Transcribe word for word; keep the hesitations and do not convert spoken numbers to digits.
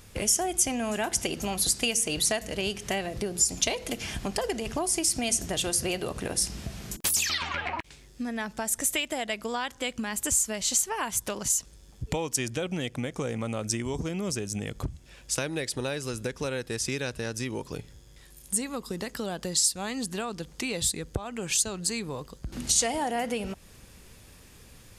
Es aicinu rakstīt mums uz tiesības at Rīga T V divdesmit četri, un tagad ieklausīsimies dažos viedokļos. Manā paskastītē regulāri tiek mestas svešas vēstules. Policijas darbinieki meklēja manā dzīvoklī noziedznieku. Saimnieks man aizliedz deklarēties īrētajā dzīvoklī. Dzīvoklī deklarētais vainas draud ar tiesu, ja pārdošu savu dzīvokli. Šajā raidījumā